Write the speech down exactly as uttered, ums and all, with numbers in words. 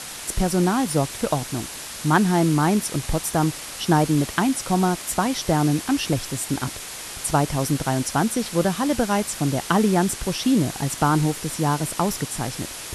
Das Personal sorgt für Ordnung. Mannheim, Mainz und Potsdam schneiden mit eins Komma zwei Sternen am schlechtesten ab. zweitausenddreiundzwanzig wurde Halle bereits von der Allianz pro Schiene als Bahnhof des Jahres ausgezeichnet.